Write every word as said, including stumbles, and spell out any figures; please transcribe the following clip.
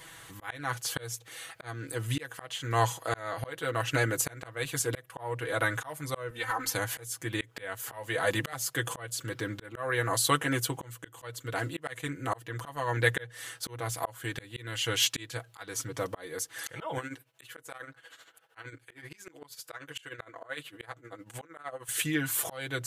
Weihnachtsfest. Ähm, wir quatschen noch äh, heute noch schnell mit Santa, welches Elektroauto er dann kaufen soll. Wir haben es ja festgelegt, der V W I D Bus gekreuzt mit dem DeLorean aus Zurück in die Zukunft, gekreuzt mit einem E-Bike hinten auf dem Kofferraumdeckel, sodass auch für italienische Städte alles mit dabei ist. Genau. Und ich würde sagen, ein riesengroßes Dankeschön an euch. Wir hatten dann wunder viel Freude